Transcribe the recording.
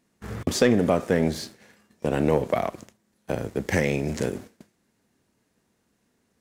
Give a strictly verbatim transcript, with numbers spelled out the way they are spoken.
I'm singing about things that I know about, uh, the pain, the